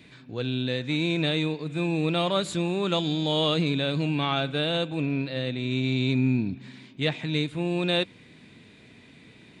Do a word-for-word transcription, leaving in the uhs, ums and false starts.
والذين يؤذون رسول الله لهم عذاب أليم يحلفون